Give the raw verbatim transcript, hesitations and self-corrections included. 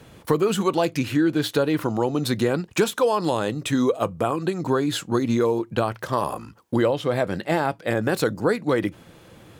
For those who would like to hear this study from Romans again, just go online to abounding grace radio dot com. We also have an app, and that's a great way to